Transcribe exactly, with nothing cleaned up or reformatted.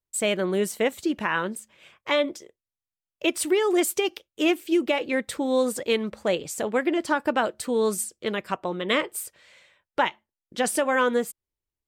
say, than lose fifty pounds. And it's realistic if you get your tools in place. So we're going to talk about tools in a couple minutes. But just so we're on this